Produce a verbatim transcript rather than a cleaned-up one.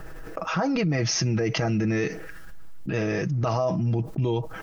hangi mevsimde kendini e, daha mutlu,